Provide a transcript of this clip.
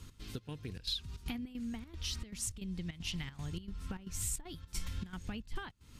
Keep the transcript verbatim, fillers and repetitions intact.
the bumpiness. And they match their skin dimensionality by sight, not by touch.